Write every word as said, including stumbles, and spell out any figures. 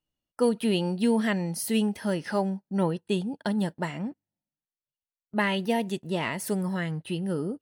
Câu chuyện du hành xuyên thời không nổi tiếng ở Nhật Bản. Bài do dịch giả Xuân Hoàng chuyển ngữ,